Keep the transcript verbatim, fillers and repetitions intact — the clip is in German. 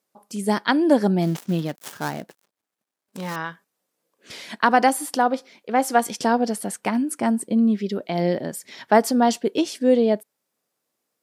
dieser andere Mensch mir jetzt schreibt. Ja. Aber das ist, glaube ich, weißt du was, ich glaube, dass das ganz, ganz individuell ist. Weil zum Beispiel, ich würde jetzt